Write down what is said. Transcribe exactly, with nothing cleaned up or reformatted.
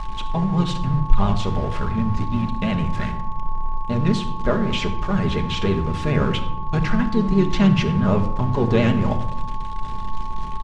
it's almost impossible for him to eat anything. And this very surprising state of affairs attracted the attention of Uncle Daniel.